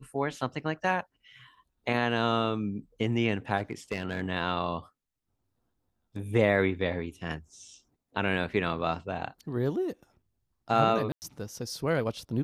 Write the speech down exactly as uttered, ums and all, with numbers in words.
before, something like that. And um, India and Pakistan are now very, very tense. I don't know if you know about that. Really? How um, did I miss this? I swear I watched the